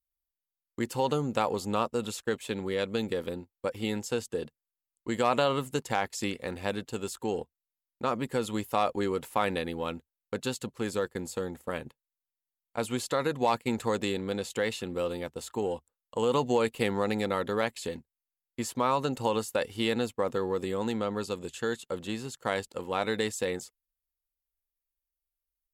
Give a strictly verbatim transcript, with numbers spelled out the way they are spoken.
We told him that was not the description we had been given, but he insisted. We got out of the taxi and headed to the school, not because we thought we would find anyone, but just to please our concerned friend. As we started walking toward the administration building at the school, a little boy came running in our direction. He smiled and told us that he and his brother were the only members of the Church of Jesus Christ of Latter-day Saints